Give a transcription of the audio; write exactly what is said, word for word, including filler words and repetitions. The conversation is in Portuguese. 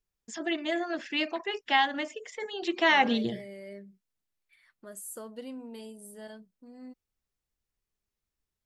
Sobremesa no frio é complicado, mas o que que você me indicaria? Olha, uma sobremesa. Hum,